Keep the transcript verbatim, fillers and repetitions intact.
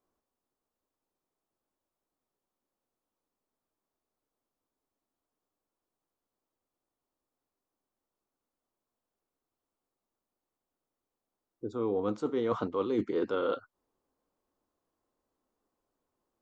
就是我们这边有很多类别的